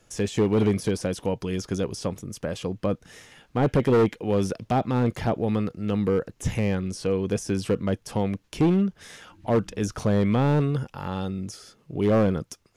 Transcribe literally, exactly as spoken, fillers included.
this issue, it would have been Suicide Squad Blaze because it was something special. But my pick of the week was Batman Catwoman number ten. So this is written by Tom Keene, art is Clay Mann, and we are in it.